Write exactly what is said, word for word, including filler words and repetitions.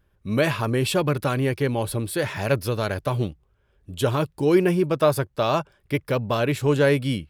میں ہمیشہ برطانیہ کے موسم سے حیرت زدہ رہتا ہوں، جہاں کوئی نہیں بتا سکتا کہ کب بارش ہو جائے گی۔